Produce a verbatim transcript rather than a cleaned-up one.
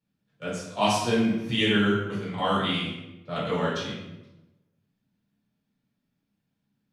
That's Austin Theater with an R E dot O R G.